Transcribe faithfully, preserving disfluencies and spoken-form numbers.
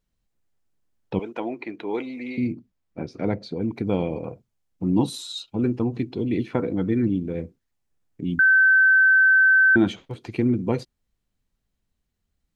طب انت ممكن تقول لي، اسالك سؤال كده في النص، هل انت ممكن تقول لي ايه الفرق ما بين ال... ال... انا شفت كلمه بايثون